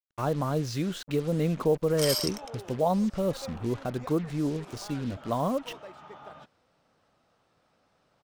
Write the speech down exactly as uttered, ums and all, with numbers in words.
I, my Zeus given incorporeity, was the one person who had a good view of the scene at large,